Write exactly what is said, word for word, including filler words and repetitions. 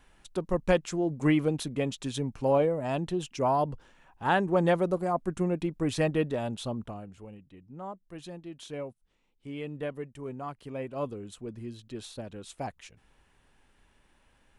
a perpetual grievance against his employer and his job, and whenever the opportunity presented, and sometimes when it did not present itself, he endeavored to inoculate others with his dissatisfaction.